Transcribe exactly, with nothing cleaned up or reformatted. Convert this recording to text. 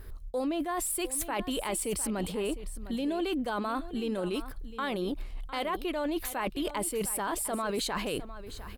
Omega six fatty ॲसिड्समध्ये linoleic gamma linoleic आणि ॲराकिडोनिक fatty ॲसिड्सचा समावेश आहे.